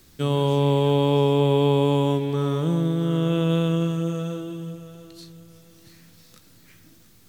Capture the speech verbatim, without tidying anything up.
Om